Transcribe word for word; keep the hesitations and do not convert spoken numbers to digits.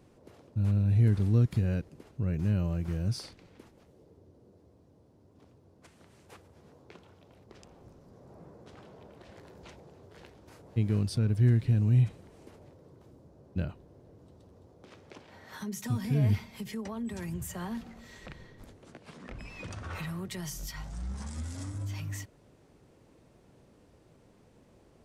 uh, here to look at right now, I guess. Can't go inside of here, can we? No. I'm still okay. Here, if you're wondering, sir. It all just takes